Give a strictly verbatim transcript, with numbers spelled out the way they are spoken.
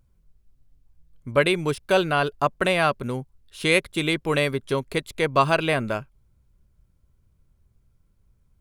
ਬੜੀ ਮੁਸ਼ਕਲ ਨਾਲ ਆਪਣੇ ਆਪ ਨੂੰ ਸ਼ੇਖ ਚਿੱਲੀਪੁਣੇ ਵਿਚੋਂ ਖਿੱਚ ਕੇ ਬਾਹਰ ਲਿਆਂਦਾ.